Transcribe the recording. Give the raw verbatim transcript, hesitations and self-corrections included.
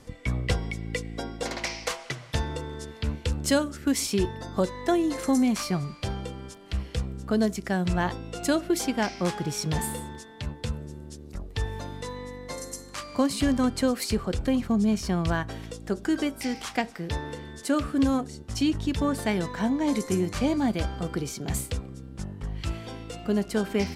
調布市ホットインフォメーション。この時間は調布市がお送りします。今週の調布市ホットインフォメーションは特別企画、調布の地域防災を考えるというテーマでお送りします。この調布 エフ